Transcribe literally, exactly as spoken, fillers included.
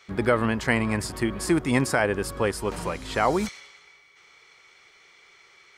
the Government Training Institute and see what the inside of this place looks like, shall we?